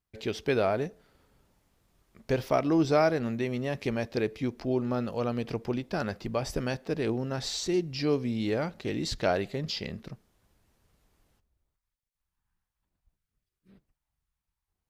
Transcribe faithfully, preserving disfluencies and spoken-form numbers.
vecchio ospedale. Per farlo usare non devi neanche mettere più pullman o la metropolitana, ti basta mettere una seggiovia che li scarica in centro.